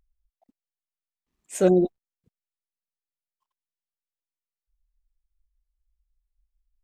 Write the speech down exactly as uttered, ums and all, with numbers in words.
Sono